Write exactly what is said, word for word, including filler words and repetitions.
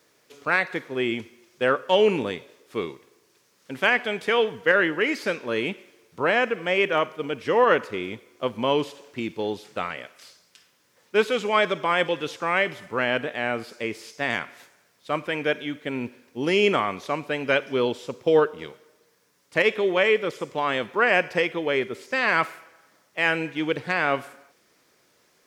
practically their only food. In fact, until very recently, bread made up the majority of most people's diets. This is why the Bible describes bread as a staff, something that you can lean on, something that will support you. Take away the supply of bread, take away the staff, and you would have